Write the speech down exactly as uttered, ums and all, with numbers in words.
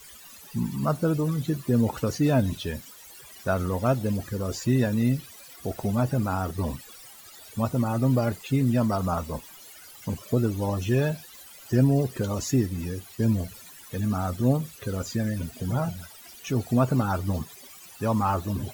مطلب دومی که دموکراسی یعنی چه؟ در لغت دموکراسی یعنی حکومت مردم. حکومت مردم بر کی؟ میگن بر مردم. چون خود واژه دموکراسی دیگه، دمو یعنی مردم، کراسی یعنی حکومت، چه حکومت مردم یا مردم